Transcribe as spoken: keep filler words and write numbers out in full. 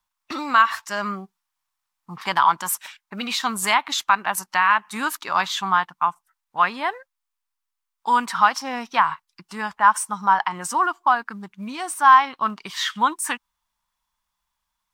macht. Ähm, genau, und das, da bin ich schon sehr gespannt. Also da dürft ihr euch schon mal drauf freuen. Und heute, ja, darf es nochmal eine Solo-Folge mit mir sein und ich schmunzel